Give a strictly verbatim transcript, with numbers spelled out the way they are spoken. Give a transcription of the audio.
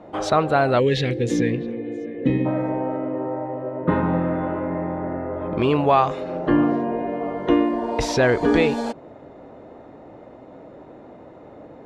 Sometimes I wish I could sing. Meanwhile, it's Eric B.